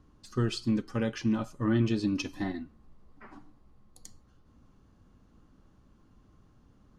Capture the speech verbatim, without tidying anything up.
First in the production of oranges in Japan.